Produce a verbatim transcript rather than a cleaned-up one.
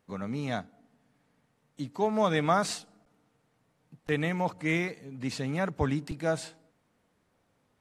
economía, y cómo además tenemos que diseñar políticas